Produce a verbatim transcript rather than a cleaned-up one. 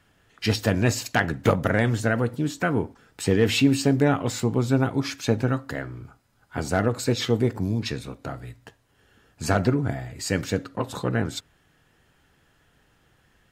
že jste dnes v tak dobrém zdravotním stavu. Především jsem byla osvobozena už před rokem a za rok se člověk může zotavit. Za druhé jsem před odchodem